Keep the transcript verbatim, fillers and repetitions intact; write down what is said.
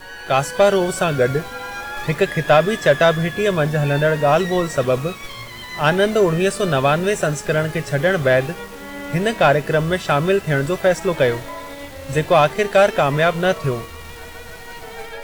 Kasparov सां गॾु हिक ख़िताबी चटाभेटीअ मंझि हलंदड़ ॻाल्हि ॿोल सबबि आनंद उणिवीह सौ नवानवे संस्करण खे छॾण बैदि हिन कार्यक्रम में शामिल थियण जो फ़ैसिलो कयो, जेको आख़िरकार कामयाब न थियो।